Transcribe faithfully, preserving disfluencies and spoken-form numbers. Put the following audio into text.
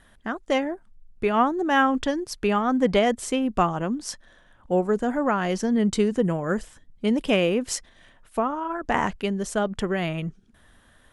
Out there, beyond the mountains, beyond the Dead Sea bottoms, over the horizon and to the north, in the caves, far back in the subterrane,